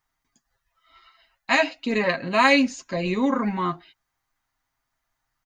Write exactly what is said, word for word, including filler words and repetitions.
Ähkere läiska jurma